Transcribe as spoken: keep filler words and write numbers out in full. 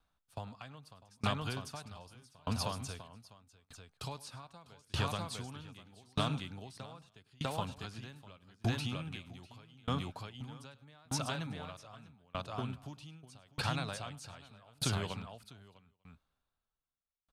Vom einundzwanzigsten April zweitausendzweiundzwanzig. Trotz harter westlicher Sanktionen gegen Russland, gegen Russland dauert von Präsident Putin gegen die Ukraine, die Ukraine seit mehr als einem Monat an. Und Putin zeigt keinerlei Anzeichen aufzuhören.